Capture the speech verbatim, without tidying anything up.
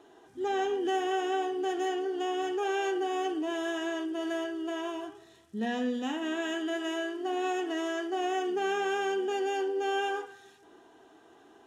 La la la la la la la la la la la la la la la la la la la la.